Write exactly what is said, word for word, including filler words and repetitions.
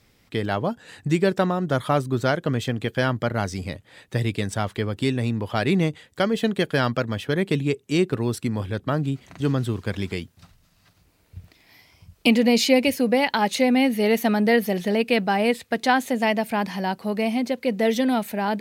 के अलावा दीगर तमाम दरख्वास्त गुजार कमीशन के क़याम पर राजी हैं। तहरीक इंसाफ के वकील नहीम बुखारी ने कमीशन के क़याम पर मशवरे के लिए एक रोज़ की मोहलत मांगी, जो मंजूर कर ली गई। इंडोनेशिया के सूबे आचे में ज़ेरे समंदर ज़लज़ले के बायस पचास से ज़ायद अफराद हलाक हो गए हैं, जबकि दर्जनों अफराद